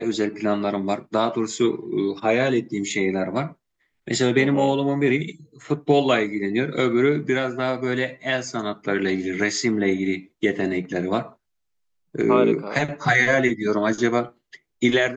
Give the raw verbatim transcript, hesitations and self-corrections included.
özel planlarım var. Daha doğrusu e, hayal ettiğim şeyler var. Mesela Hı benim hı. oğlumun biri futbolla ilgileniyor. Öbürü biraz daha böyle el sanatlarıyla ilgili, resimle ilgili yetenekleri var. Ee, Harika. Hep hayal ediyorum acaba ileride